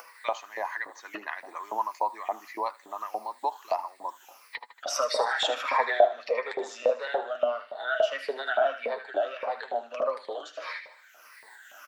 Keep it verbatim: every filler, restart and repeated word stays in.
عشان هي حاجه بتسليني عادي. لو يوم انا فاضي وعندي فيه وقت ان انا اقوم اطبخ، لا هقوم اطبخ. بس انا بصراحه شايفه حاجه متعبه بزياده، وانا انا شايف ان انا عادي هاكل اي حاجه من بره وخلاص.